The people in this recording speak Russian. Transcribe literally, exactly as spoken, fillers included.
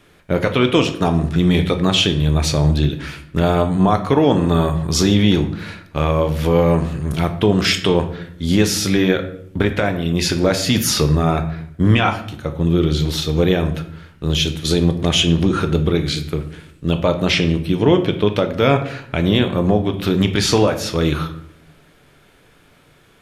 которые тоже к нам имеют отношение на самом деле. Макрон заявил в, о том, что если Британия не согласится на мягкий, как он выразился, вариант, значит, взаимоотношений выхода Брексита по отношению к Европе, то тогда они могут не присылать своих